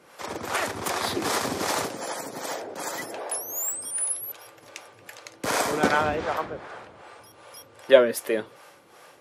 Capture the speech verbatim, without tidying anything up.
Una nada ahí, Hamper. Ya ves, tío.